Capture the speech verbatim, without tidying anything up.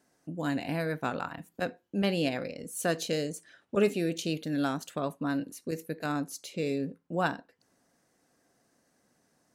one area of our life, but many areas, such as what have you achieved in the last twelve months with regards to work?